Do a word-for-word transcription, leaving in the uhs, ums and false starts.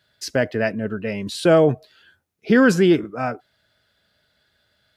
expected at Notre Dame. So here is the uh,